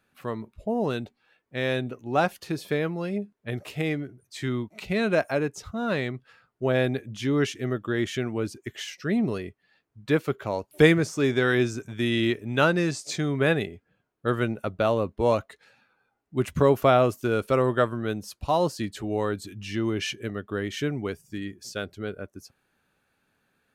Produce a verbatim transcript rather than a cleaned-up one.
from Poland and left his family and came to Canada at a time when Jewish immigration was extremely difficult. Famously, there is the None is Too Many, Irvin Abella book, which profiles the federal government's policy towards Jewish immigration with the sentiment at the time.